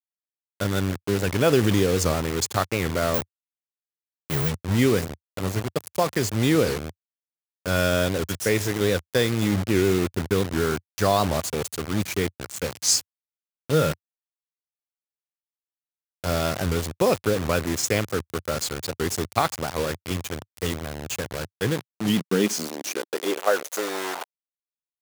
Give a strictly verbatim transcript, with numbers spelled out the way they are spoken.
And then there was like another video I was on. He was talking about mewing. Mewing. And I was like, what the fuck is mewing? Uh, and it was basically a thing you do to build your jaw muscles to reshape your face. Ugh. Uh, and there's a book written by these Stanford professors that basically talks about how, like, ancient cavemen and shit, like, they didn't eat braces and shit. They ate hard food.